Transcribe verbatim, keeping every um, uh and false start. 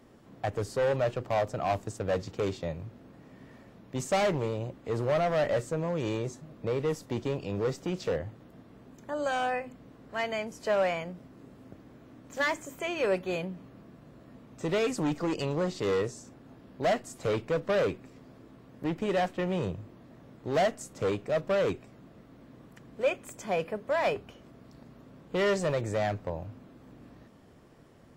at the Seoul Metropolitan Office of Education. Beside me is one of our S M O E's native-speaking English teacher. Hello, my name's Joanne. It's nice to see you again. Today's weekly English is, let's take a break. Repeat after me. Let's take a break. Let's take a break. Here's an example.